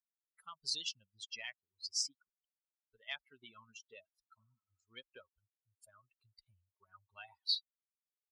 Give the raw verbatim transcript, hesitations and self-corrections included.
The composition of this jacket was a secret, but after the owner's death, the garment was ripped open and found to contain ground glass.